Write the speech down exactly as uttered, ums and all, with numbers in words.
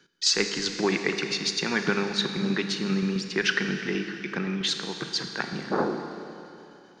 Всякий сбой этих систем обернулся бы негативными издержками для их экономического процветания.